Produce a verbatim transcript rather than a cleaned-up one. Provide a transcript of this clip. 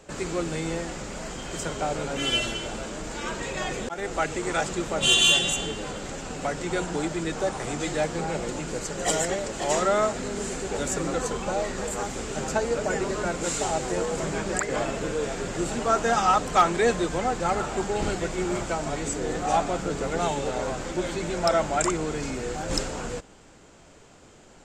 गोल नहीं है कि सरकार में नहीं रहने। हमारे पार्टी के राष्ट्रीय उपाध्यक्ष, पार्टी का कोई भी नेता कहीं भी जाकर रैली कर सकता है और दर्शन कर सकता है। अच्छा, ये पार्टी के कार्यकर्ता आते हैं। दूसरी बात है, आप कांग्रेस देखो ना, जहाँ पर टुकड़ों में बटी हुई कांग्रेस है, जहाँ पर झगड़ा हो रहा है, कुर्सी की मारामारी हो रही है।